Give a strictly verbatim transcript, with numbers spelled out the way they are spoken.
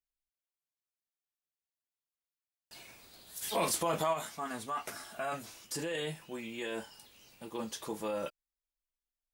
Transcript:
Well, Supply Power, my name's Matt. Um, today we uh, are going to cover